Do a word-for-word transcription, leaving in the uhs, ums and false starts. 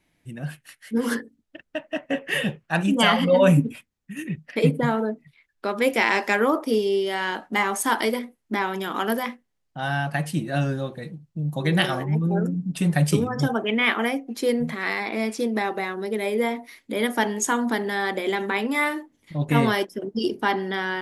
thì nữa. Đúng rồi. Ăn ít rau Nhà thôi. thấy rau thôi. Có với cả cà rốt thì à, bào sợi ra, bào nhỏ nó ra. À, thái chỉ ờ rồi cái có cái nạo Ờ, đấy, có. chuyên thái Đúng chỉ rồi, đúng cho không? vào cái nạo đấy, chuyên thái chuyên bào bào mấy cái đấy ra. Đấy là phần xong, phần à, để làm bánh nhá. Ok. Xong rồi chuẩn bị phần à,